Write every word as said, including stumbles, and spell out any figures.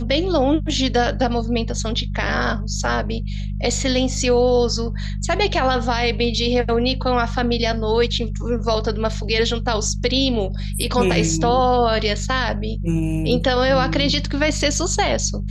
bem longe da, da movimentação de carro, sabe? É silencioso. Sabe aquela vibe de reunir com a família à noite em, em volta de uma fogueira, juntar os primos e contar Sim. história, sabe? Sim. Então eu acredito que vai ser sucesso.